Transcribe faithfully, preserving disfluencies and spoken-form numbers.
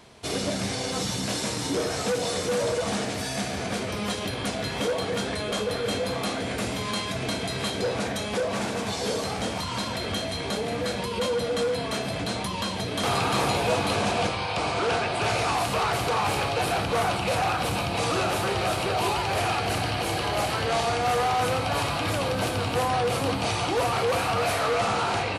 Why will they rise?